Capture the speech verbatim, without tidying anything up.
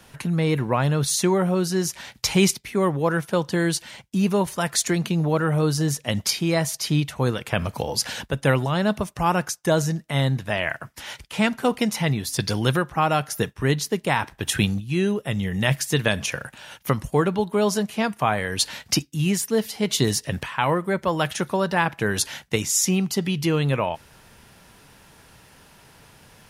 Made Rhino sewer hoses, Taste Pure water filters, EvoFlex drinking water hoses, and T S T toilet chemicals. But their lineup of products doesn't end there. Camco continues to deliver products that bridge the gap between you and your next adventure. From portable grills and campfires to ease lift hitches and power grip electrical adapters, they seem to be doing it all.